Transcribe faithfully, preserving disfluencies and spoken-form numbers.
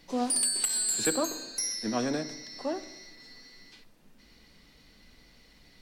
Quoi? Tu sais pas? Les marionnettes. Quoi?